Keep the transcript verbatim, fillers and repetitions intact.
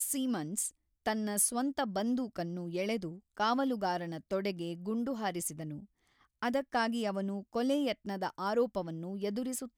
Siemens ತನ್ನ ಸ್ವಂತ ಬಂದೂಕನ್ನು ಎಳೆದು ಕಾವಲುಗಾರನ ತೊಡೆಗೆ ಗುಂಡು ಹಾರಿಸಿದನು, ಅದಕ್ಕಾಗಿ ಅವನು ಕೊಲೆ ಯತ್ನದ ಆರೋಪವನ್ನು ಎದುರಿಸುತ್ತಿದ್ದನು.